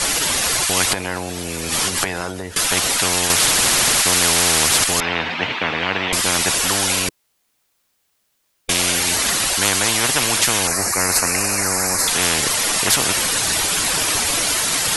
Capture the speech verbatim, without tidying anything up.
puedes tener un, un pedal de efectos donde vos podés descargar directamente plugins. Y me, me divierte mucho buscar sonidos, eh, eso